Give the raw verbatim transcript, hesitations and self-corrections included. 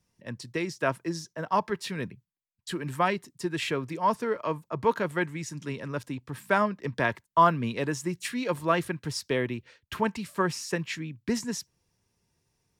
And today's daf is an opportunity to invite to the show the author of a book I've read recently and left a profound impact on me. It is The Tree of Life and Prosperity, twenty-first Century Business